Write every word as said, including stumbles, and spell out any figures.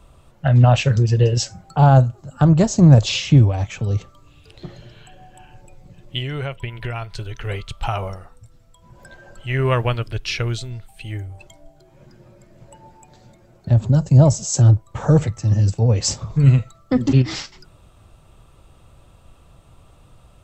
I'm not sure whose it is. Uh, I'm guessing that's Shu, actually. You have been granted a great power. You are one of the chosen few. And if nothing else, it sounds perfect in his voice. Indeed.